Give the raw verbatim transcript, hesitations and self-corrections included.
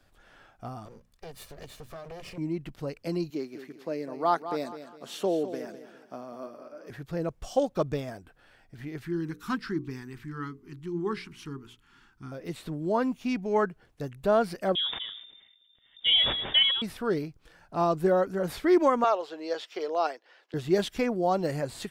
Um, it's, it's the foundation you need to play any gig. If you play in a rock band, a soul band, uh, if you play in a polka band, if, you, if you're in a country band, if you're a, do a worship service, uh, it's the one keyboard that does everything. Three. Uh, there are there are three more models in the S K line. There's the S K one that has six